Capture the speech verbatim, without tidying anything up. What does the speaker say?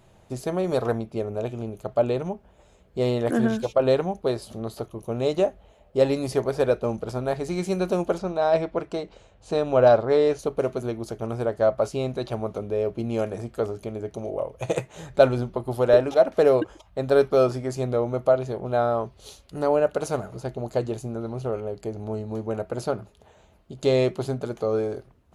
sistema y me remitieron a la clínica Palermo. Y ahí en la Ajá. clínica Palermo, pues nos tocó con ella. Y al inicio, pues era todo un personaje. Sigue siendo todo un personaje porque se demora resto, pero pues le gusta conocer a cada paciente, echa un montón de opiniones y cosas que uno dice como wow. Tal vez un poco fuera de lugar, pero entre todo sigue siendo, me parece, una, una buena persona. O sea, como que ayer sí nos demostró que es muy, muy buena persona. Y que pues entre todo